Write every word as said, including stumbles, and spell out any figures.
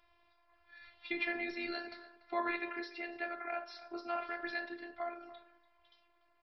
Future New Zealand, formerly the Christian Democrats, was not represented in Parliament.